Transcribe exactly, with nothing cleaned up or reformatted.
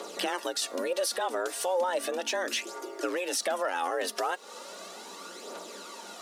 Catholics rediscover full life in the Church. The Rediscover Hour is brought